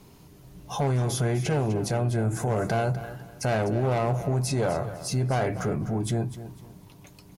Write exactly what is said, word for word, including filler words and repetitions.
后又随镇武将军傅尔丹在乌兰呼济尔击败准部军。